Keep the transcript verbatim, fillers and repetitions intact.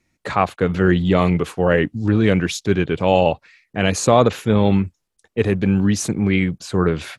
Kafka very young before I really understood it at all. And I saw the film. It had been recently sort of